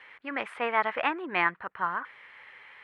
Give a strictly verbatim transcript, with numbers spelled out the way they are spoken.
You may say that of any man, Papa.